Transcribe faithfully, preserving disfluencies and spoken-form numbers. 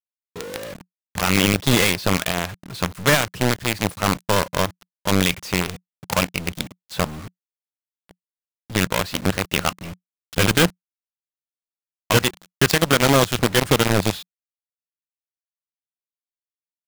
øh, brænde energi af, som er som forværrer klimakrisen, frem for at omlægge til grøn energi, som hjælper os i den rigtige retning. Er det det? Jeg, jeg tænker blandt andet også, hvis man gennemfører den her, så